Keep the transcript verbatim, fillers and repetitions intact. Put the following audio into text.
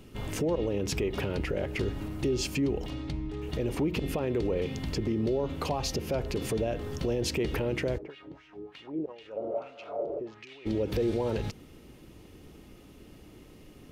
for a landscape contractor is fuel. And if we can find a way to be more cost-effective for that landscape contractor, we know that our engine is doing what they want it to.